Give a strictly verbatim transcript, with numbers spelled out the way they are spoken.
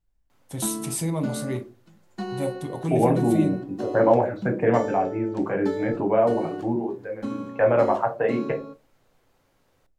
في الس- في السينما المصريه. ده بتبقى كل فين وبرضه وفين. انت فاهم اول شخصيه كريم عبد العزيز وكاريزمته بقى وحضوره قدام الكاميرا، مع حتى ايه